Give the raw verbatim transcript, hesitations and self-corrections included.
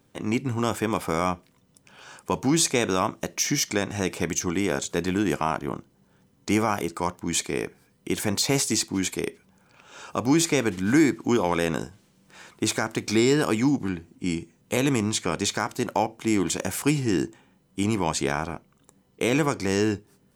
nitten femogfyrre, hvor budskabet om, at Tyskland havde kapituleret, da det lød i radioen, det var et godt budskab. Et fantastisk budskab. Og budskabet løb ud over landet. Det skabte glæde og jubel i alle mennesker. Det skabte en oplevelse af frihed inde i vores hjerter. Alle var glade.